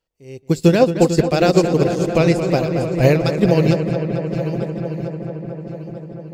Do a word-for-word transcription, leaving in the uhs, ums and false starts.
Eh, cuestionados por separado sobre sus planes para, para el matrimonio.